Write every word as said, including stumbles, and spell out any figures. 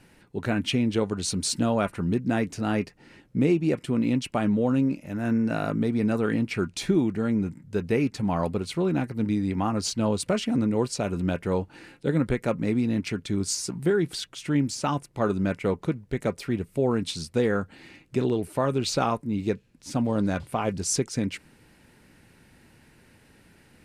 We'll kind of change over to some snow after midnight tonight, maybe up to an inch by morning, and then uh, maybe another inch or two during the, the day tomorrow. But it's really not going to be the amount of snow, especially on the north side of the metro. They're going to pick up maybe an inch or two. Very extreme south part of the metro could pick up three to four inches there. Get a little farther south, and you get somewhere in that five to six inch